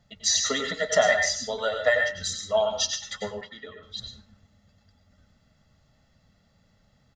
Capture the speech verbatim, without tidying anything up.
In strafing attacks while the Avengers launched torpedoes.